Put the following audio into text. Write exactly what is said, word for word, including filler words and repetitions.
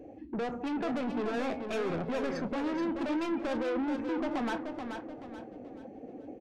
doscientos veintinueve euros, lo que supone un incremento de un cinco coma